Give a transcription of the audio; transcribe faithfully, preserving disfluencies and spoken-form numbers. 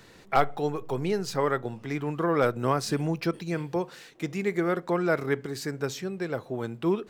A, comienza ahora a cumplir un rol no hace mucho tiempo que tiene que ver con la representación de la juventud